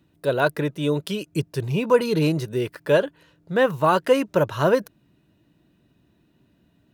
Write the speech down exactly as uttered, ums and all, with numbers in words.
कलाकृतियों की इतनी बड़ी रेंज देखकर मैं वाकई प्रभावित